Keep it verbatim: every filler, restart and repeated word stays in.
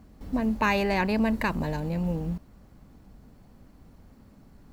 มันไปแล้วเนี่ยมันกลับมาแล้วเนี่ยมึง